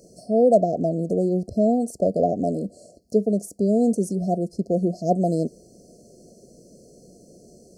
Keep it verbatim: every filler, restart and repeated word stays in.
heard about money, the way your parents spoke about money, different experiences you had with people who had money.